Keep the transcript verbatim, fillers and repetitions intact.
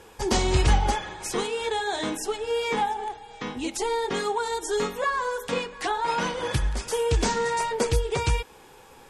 Baby, sweeter and sweeter, your tender words of love keep calling.